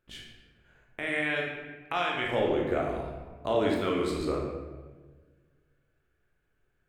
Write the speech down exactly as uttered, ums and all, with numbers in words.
And I mean, holy cow, all these notices on